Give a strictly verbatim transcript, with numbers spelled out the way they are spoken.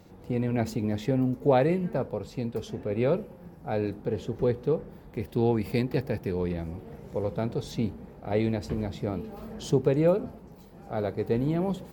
tiene una asignación un cuarenta por ciento superior al presupuesto que estuvo vigente hasta este gobierno. Por lo tanto, sí, hay una asignación superior a la que teníamos.